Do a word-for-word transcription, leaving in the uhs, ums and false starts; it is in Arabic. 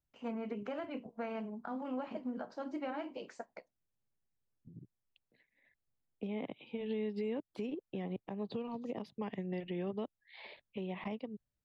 يعني الرجالة بيبقوا بعيالهم، أول واحد من الأطفال دي بيعمل بيكسب كده. هي هي الرياضيات دي، يعني انا طول عمري اسمع ان الرياضة هي حاجة